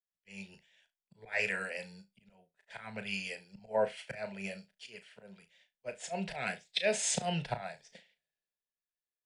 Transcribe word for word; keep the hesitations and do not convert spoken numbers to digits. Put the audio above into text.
being lighter and, you know, comedy and more family and kid friendly. But sometimes, just sometimes,